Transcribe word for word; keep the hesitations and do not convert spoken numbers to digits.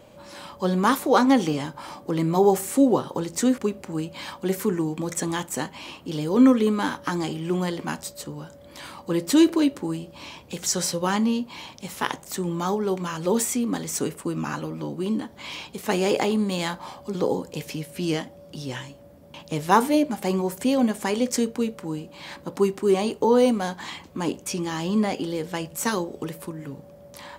O le mafuanga lea, o le maua fua, o le tui pui pui, o le fulu mo tangata i le ono lima anga i lunga le matutua. O le tui pui pui, e psosowani, e whaatu maulo malosi, ma le soifui malo lowina, e whaiai ai mea o loo e fiafia i ai. E vave ma whaingo fia o na whaile tui pui pui, ma pui pui ai oe ma mai tinga ina i le vaitau o le fulu.